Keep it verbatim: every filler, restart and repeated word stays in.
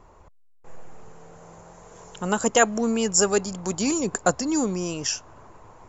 она хотя бы умеет заводить будильник а ты не умеешь